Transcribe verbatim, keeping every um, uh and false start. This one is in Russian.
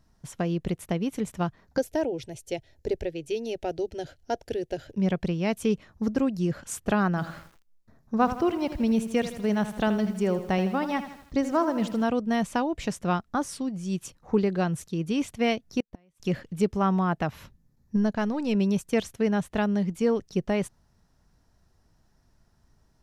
свои представительства к осторожности при проведении подобных открытых мероприятий в других странах. Во вторник Министерство иностранных дел Тайваня призвало международное сообщество осудить хулиганские действия китайских дипломатов. Накануне Министерство иностранных дел Китайского